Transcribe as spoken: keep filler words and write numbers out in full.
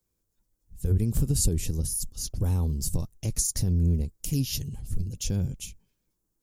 Voting for the Socialists was grounds for excommunication from the church.